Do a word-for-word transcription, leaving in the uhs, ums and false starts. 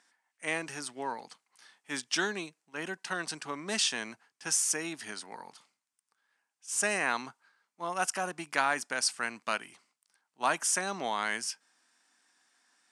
and his world. His journey later turns into a mission to save his world. Sam, well, that's got to be Guy's best friend, Buddy. Like Samwise,